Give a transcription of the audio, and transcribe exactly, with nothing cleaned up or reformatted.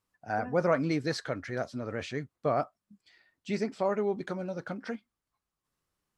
Uh, yeah. Whether I can leave this country, that's another issue. But do you think Florida will become another country?